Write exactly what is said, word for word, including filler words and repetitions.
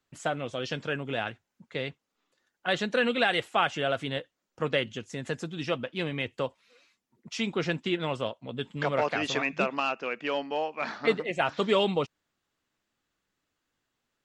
non lo so, le centrali nucleari, ok? Alle centrali nucleari è facile alla fine proteggersi, nel senso tu dici, vabbè, io mi metto cinque centimetri, non lo so, ho detto un numero a caso, di cemento ma... armato e piombo. Ed, esatto, piombo.